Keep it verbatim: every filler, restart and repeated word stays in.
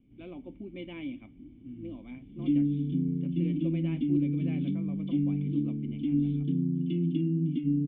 แล้วเราก็พูดไม่ได้ครับนึกออกไหมนอกจากจะเตือนก็ไม่ได้พูดอะไรก็ไม่ได้แล้วก็เราก็ต้องปล่อยให้ลูกเราเป็นอย่างนั้นแหละครับ